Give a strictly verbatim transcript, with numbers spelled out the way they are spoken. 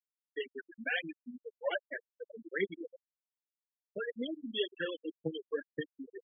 bigger than magnitude of broadcast on the radio. But it needs to be a critical twenty-first century